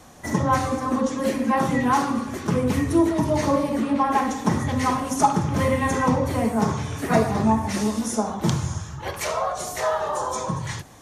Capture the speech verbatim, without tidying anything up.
Olá, então vou te fazer vai treinando. Bem-vindo com o correio de mandante. Você não me só ele não é o que é. Vai, tá bom, vou começar.